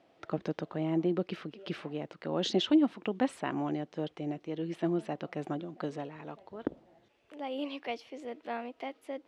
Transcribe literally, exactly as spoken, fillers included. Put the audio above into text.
kaptatok ajándékba, ki, fog, ki fogjátok olvasni, és hogyan fogtok beszámolni a történetéről, hiszen hozzátok ez nagyon közel áll akkor. Leírjuk egy füzetbe, ami tetszett,